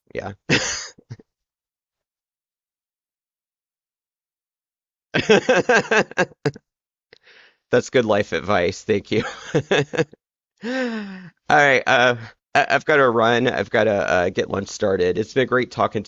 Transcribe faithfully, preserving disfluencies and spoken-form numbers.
Yeah. That's good life advice. Thank you. All right. Uh, I- I've got to run. I've got to uh, get lunch started. It's been great talking